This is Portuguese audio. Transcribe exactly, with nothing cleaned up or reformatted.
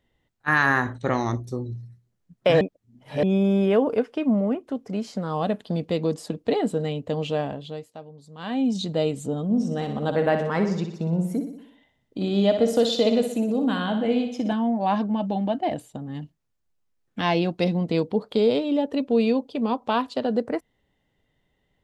Ah, pronto. E eu, eu fiquei muito triste na hora, porque me pegou de surpresa, né? Então já, já estávamos mais de dez anos, né? Na verdade, mais de quinze. E a pessoa chega assim do nada e te dá um, larga uma bomba dessa, né? Aí eu perguntei o porquê e ele atribuiu que a maior parte era depressão.